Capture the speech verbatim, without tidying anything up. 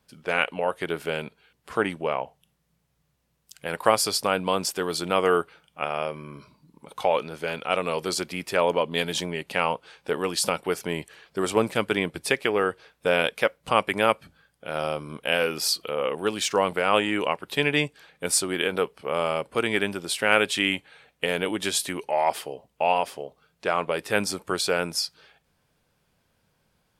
that market event pretty well. And across this nine months, there was another, um, call it an event. I don't know. There's a detail about managing the account that really stuck with me. There was one company in particular that kept popping up um, as a really strong value opportunity. And so we'd end up uh, putting it into the strategy, and it would just do awful, awful, down by tens of percents.